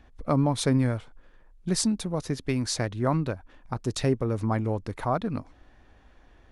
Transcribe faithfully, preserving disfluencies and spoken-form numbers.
uh, Monseigneur, listen to what is being said yonder, at the table of my lord the Cardinal."